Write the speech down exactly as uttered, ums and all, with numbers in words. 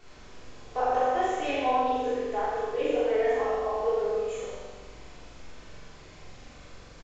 But doctors say more needs to be done to raise awareness of the oncogenomics show.